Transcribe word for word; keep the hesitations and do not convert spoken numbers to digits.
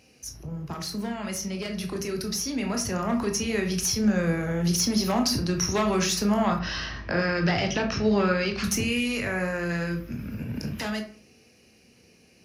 On parle souvent en médecine légale du côté autopsie, mais moi c'était vraiment le côté euh, victime, euh, victime vivante, de pouvoir euh, justement euh, bah, être là pour euh, écouter, euh, permettre